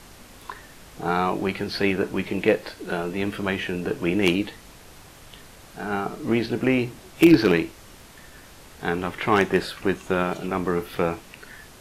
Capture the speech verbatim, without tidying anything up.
uh, we can see that we can get uh, the information that we need uh, reasonably easily. And I've tried this with uh, a number of uh,